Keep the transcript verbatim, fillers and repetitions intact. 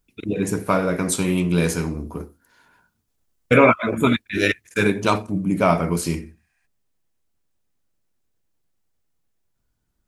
Vedere se fare la canzone in inglese comunque. Però la canzone deve essere già pubblicata così.